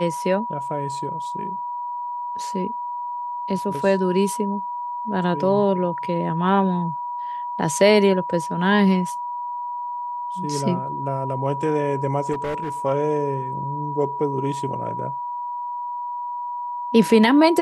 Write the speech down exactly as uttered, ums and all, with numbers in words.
Falleció. Ya falleció, sí. Sí, eso fue Pues durísimo para sí, todos los que amamos la serie, los personajes. sí, Sí, la, la, la muerte de, de Matthew Perry fue un golpe durísimo, la verdad. y finalmente